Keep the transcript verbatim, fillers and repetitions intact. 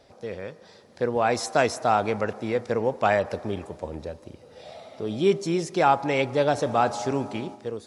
है, फिर वो आहिस्ता आहिस्ता आगे बढ़ती है, फिर वो पाया तकमील को पहुंच जाती है। तो ये चीज़ कि आपने एक जगह से बात शुरू की, फिर उस